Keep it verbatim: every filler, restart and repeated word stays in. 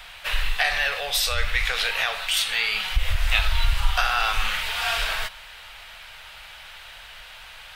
and it also because it helps me. Yeah. Um,